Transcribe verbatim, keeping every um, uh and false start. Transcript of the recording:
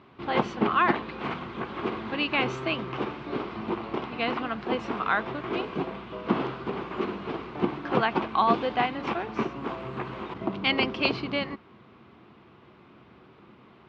play some Ark. What do you guys think? You guys want to play some Ark with me? Collect all the dinosaurs? And in case you didn't